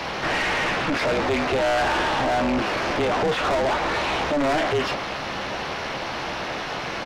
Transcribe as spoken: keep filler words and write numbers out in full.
Looks like a big uh, um, yeah, horse collar. Anyway, it's